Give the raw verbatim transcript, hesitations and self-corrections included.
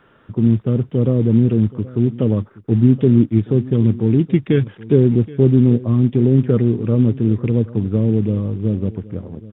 Ministarstva rada, mirovinskog sustava, obitelji i socijalne politike, te gospodinu Anti Lončaru, ravnatelju Hrvatskog zavoda za zapošljavanje.